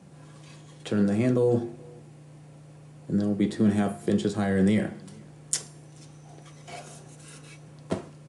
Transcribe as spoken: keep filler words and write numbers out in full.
turn the handle, and then we'll be two and a half inches higher in the air.